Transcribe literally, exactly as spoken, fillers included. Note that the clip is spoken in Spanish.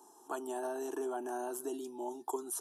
bañada de rebanadas de limón con